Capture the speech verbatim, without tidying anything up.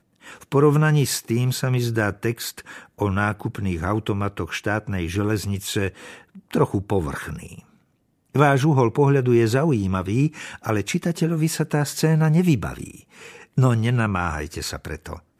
V porovnaní s tým sa mi zdá text o nákupných automatoch štátnej železnice trochu povrchný. Váš uhol pohľadu je zaujímavý, ale čitateľovi sa tá scéna nevybaví. No nenamáhajte sa preto.